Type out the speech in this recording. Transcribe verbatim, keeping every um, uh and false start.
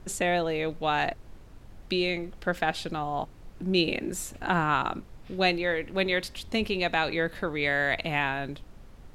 necessarily what being professional means um, when you're when you're thinking about your career and